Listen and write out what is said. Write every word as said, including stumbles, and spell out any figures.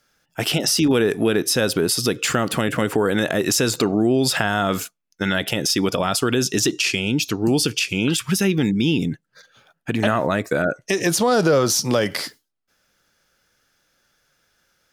I can't see what it what it says, but it says like Trump twenty twenty-four, and it says the rules have, and I can't see what the last word is. Is it changed? The rules have changed? What does that even mean? I do not I, like that. It's one of those like